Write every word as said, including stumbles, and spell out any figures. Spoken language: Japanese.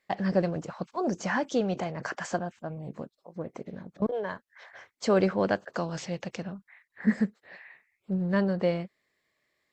あ、なんかでも、じほとんどジャーキーみたいな硬さだったのを覚え覚えてるな。どんな調理法だったか忘れたけど。うん、なので、